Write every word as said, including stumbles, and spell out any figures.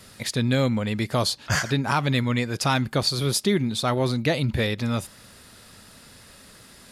next to no money because I didn't have any money at the time because I was a student, so I wasn't getting paid. And I th-